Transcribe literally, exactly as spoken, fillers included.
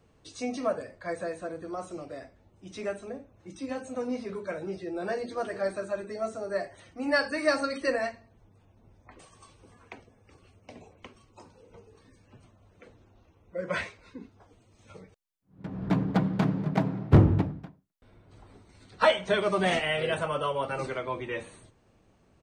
しちにちまで開催されてますので、いちがつね、いちがつのにじゅうごからにじゅうしちにちまで開催されていますので、みんなぜひ遊びに来てね。バイバイ。はい、ということで、えー、皆様どうも、田之倉幸喜です。